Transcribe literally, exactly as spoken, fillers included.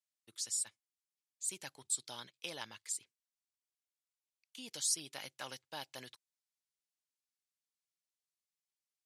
järjestyksessä. Sitä kutsutaan elämäksi. Kiitos siitä, että olet päättänyt